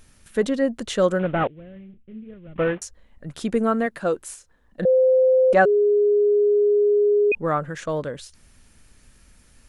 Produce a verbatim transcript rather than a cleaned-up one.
fidgeted the children about wearing India rubbers and keeping on their coats, and were on her shoulders.